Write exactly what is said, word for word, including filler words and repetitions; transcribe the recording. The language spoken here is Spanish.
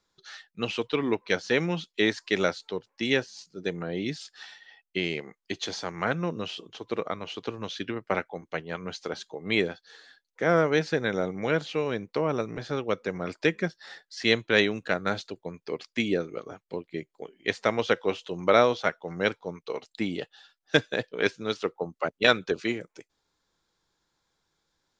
Nosotros lo que hacemos es que las tortillas de maíz eh, hechas a mano, nosotros, a nosotros nos sirve para acompañar nuestras comidas. Cada vez en el almuerzo, en todas las mesas guatemaltecas, siempre hay un canasto con tortillas, ¿verdad? Porque co- estamos acostumbrados a comer con tortilla. Es nuestro acompañante, fíjate.